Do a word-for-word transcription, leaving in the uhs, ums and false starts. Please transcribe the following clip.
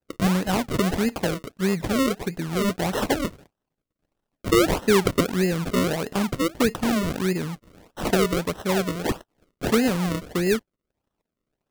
When the option recalls, we agree to the rule by code. This is what we employ on perfect content reading, flavor the flavors, pre-owned, please.